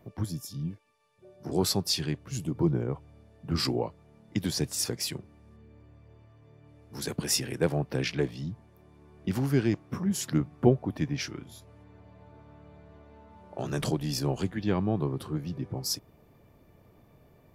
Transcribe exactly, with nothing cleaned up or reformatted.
en positive, vous ressentirez plus de bonheur, de joie et de satisfaction. Vous apprécierez davantage la vie et vous verrez plus le bon côté des choses. En introduisant régulièrement dans votre vie des pensées